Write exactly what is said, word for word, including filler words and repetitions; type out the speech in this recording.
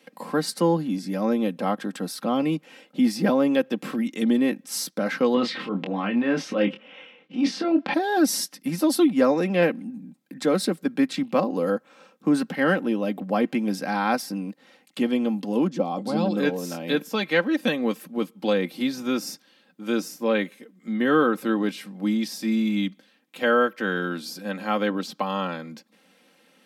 Crystal. He's yelling at Doctor Toscani. He's yelling at the preeminent specialist for blindness. Like, he's so pissed. He's also yelling at Joseph, the bitchy butler, who's apparently like wiping his ass and giving him blowjobs well, in the middle of the night. It's like everything with, with Blake. He's this this like mirror through which we see characters and how they respond.